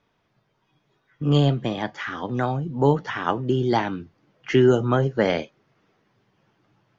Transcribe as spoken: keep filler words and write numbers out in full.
Nghe mẹ Thảo nói bố Thảo đi làm trưa mới về